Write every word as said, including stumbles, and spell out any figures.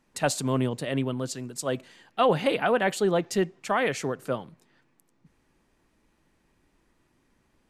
testimonial to anyone listening that's like, oh, hey, I would actually like to try a short film.